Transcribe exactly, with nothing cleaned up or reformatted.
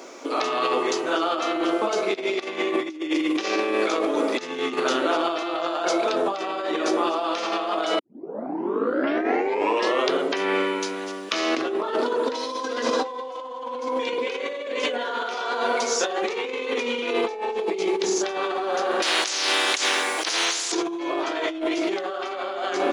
Awit ng pag-ibig, kabutihan at kapayapaan. Nang matutunan kong pigilan ang sarili kong pinsan,